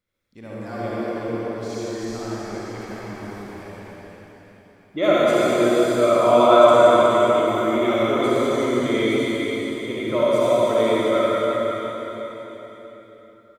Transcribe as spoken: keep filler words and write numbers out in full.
You know, now we have a little more serious time to yeah, this is uh, all after you know, there was a few days, can you call us all for days,